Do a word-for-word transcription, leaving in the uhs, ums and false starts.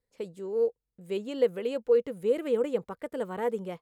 ஐயோ, வெயில்ல வெளிய போயிட்டு வேர்வையோட என் பக்கத்துல வராதீங்க.